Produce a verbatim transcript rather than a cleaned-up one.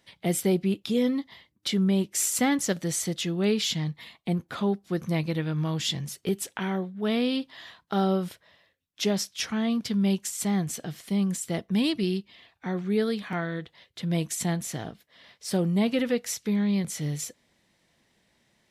as they begin to make sense of the situation and cope with negative emotions. It's our way of just trying to make sense of things that maybe are really hard to make sense of. So negative experiences